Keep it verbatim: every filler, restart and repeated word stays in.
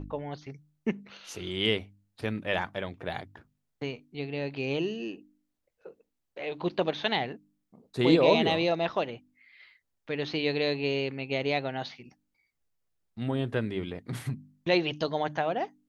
como Ozil. Sí, era, era un crack. Sí, yo creo que él, el gusto personal, sí, puede que hayan habido mejores, pero sí, yo creo que me quedaría con Ozil. Muy entendible. ¿Lo habéis visto cómo está ahora?